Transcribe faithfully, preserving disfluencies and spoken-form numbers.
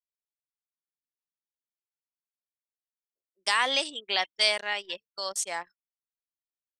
Gales, Inglaterra y Escocia.